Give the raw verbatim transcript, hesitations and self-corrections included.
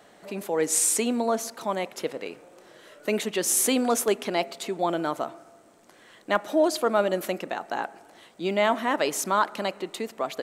looking for is seamless connectivity. Things should just seamlessly connect to one another. Now pause for a moment and think about that. You now have a smart connected toothbrush that